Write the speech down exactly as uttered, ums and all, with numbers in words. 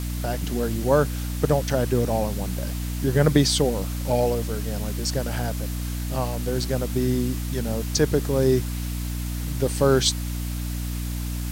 back to where you were, but don't try to do it all in one day. You're going to be sore all over again. Like, it's going to happen. Um, there's going to be, you know, typically the first